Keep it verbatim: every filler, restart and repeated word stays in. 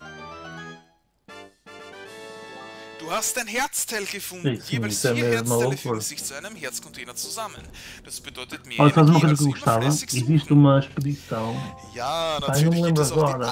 Du hast ein Herzteil gefunden. Jeweils vier Herzteile fügen sich zu einem Herzcontainer zusammen. Das bedeutet mehr Energie, als überflüssig suchen. Ja, natürlich gibt es auch die